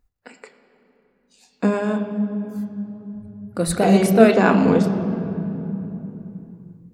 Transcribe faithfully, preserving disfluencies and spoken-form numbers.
Öö, Koska ei toi... mitään muista.